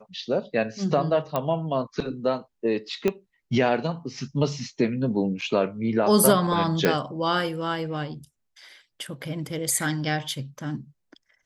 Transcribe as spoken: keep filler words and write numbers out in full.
yapmışlar. Yani Hı hı. standart hamam mantığından e, çıkıp yerden ısıtma sistemini bulmuşlar O milattan zaman önce. da vay vay vay çok enteresan gerçekten.